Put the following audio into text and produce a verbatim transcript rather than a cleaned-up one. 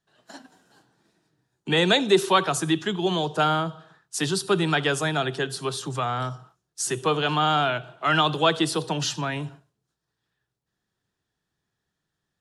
Mais même des fois, quand c'est des plus gros montants, c'est juste pas des magasins dans lesquels tu vas souvent. C'est pas vraiment un endroit qui est sur ton chemin.